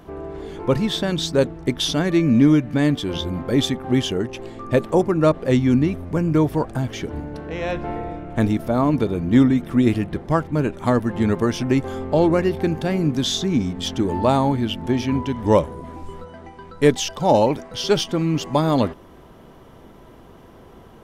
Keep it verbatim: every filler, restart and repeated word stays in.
But he sensed that exciting new advances in basic research had opened up a unique window for action. Hey, Ed. And he found that a newly created department at Harvard University already contained the seeds to allow his vision to grow. It's called systems biology.